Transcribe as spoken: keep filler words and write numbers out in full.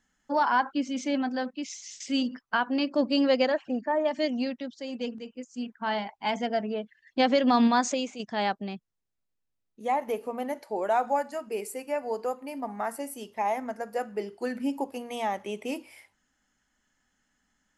तो आप किसी से मतलब कि सीख आपने कुकिंग वगैरह सीखा या फिर यूट्यूब से ही देख देख के सीखा है ऐसा करके, या फिर मम्मा से ही सीखा है आपने? यार देखो, मैंने थोड़ा बहुत जो बेसिक है वो तो अपनी मम्मा से सीखा है, मतलब जब बिल्कुल भी कुकिंग नहीं आती थी